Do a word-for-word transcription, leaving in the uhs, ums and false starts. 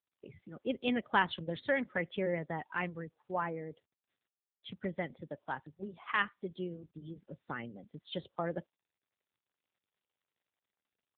You know, in, in the classroom, there's certain criteria that I'm required to present to the class. We have to do these assignments. It's just part of the